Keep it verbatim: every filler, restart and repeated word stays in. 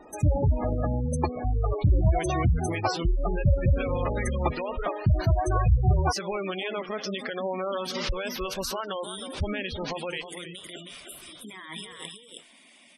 se bojimo nijednog protivnika na ovom europskom prvenstvu, da smo stvarno, po meni smo favoriti.